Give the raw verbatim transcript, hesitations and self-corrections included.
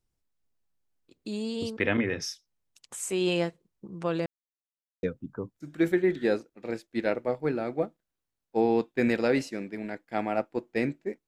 Sus Y pirámides. sí, volé. Épico. ¿Tú preferirías respirar bajo el agua o tener la visión de una cámara potente